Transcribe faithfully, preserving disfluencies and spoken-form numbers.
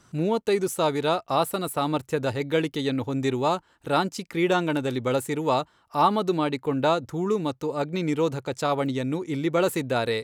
ಮೂವತ್ತೈದು ಸಾವಿರ ಆಸನ ಸಾಮರ್ಥ್ಯದ ಹೆಗ್ಗಳಿಕೆಯನ್ನು ಹೊಂದಿರುವ ರಾಂಚಿ ಕ್ರೀಡಾಂಗಣದಲ್ಲಿ ಬಳಸಿರುವ ಆಮದು ಮಾಡಿಕೊಂಡ ಧೂಳು ಮತ್ತು ಅಗ್ನಿ ನಿರೋಧಕ ಛಾವಣಿಯನ್ನು ಇಲ್ಲಿ ಬಳಸಿದ್ದಾರೆ.